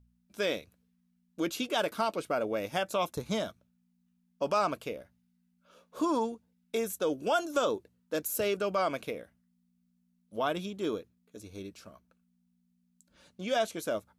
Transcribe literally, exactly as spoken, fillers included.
thing, which he got accomplished, by the way. Hats off to him. Obamacare. Who is the one vote that saved Obamacare? Why did he do it? Because he hated Trump. You ask yourself,